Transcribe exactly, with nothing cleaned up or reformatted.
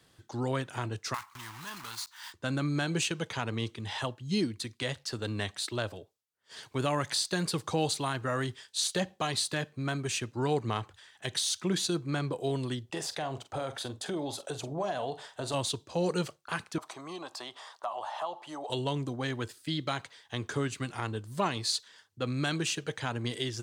grow it and attract new members, then the Membership Academy can help you to get to the next level. With our extensive course library, step-by-step membership roadmap, exclusive member-only discount perks and tools, as well as our supportive, active community that will help you along the way with feedback, encouragement and advice, the Membership Academy is